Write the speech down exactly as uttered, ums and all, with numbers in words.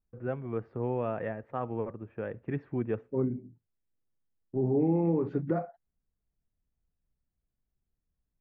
ذنب، بس هو يعني صعب برضه شويه. كريس فود يا اسطى. قول لي. اوه صدق.